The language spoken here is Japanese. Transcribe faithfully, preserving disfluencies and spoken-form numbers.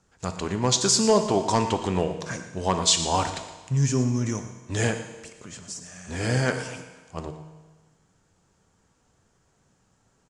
なっておりまして、その後監督のお話もあると、はい、入場無料ね、びっくりしますね。ねえ、はい、あの